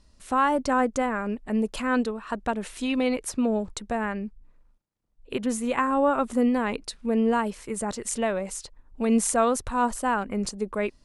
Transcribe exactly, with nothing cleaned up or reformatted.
Fire died down, and the candle had but a few minutes more to burn. It was the hour of the night when life is at its lowest, when souls pass out into the great